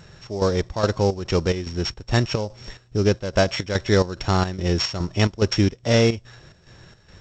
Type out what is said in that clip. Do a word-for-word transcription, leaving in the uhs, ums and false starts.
for a particle which obeys this potential, you'll get that that trajectory over time is some amplitude A,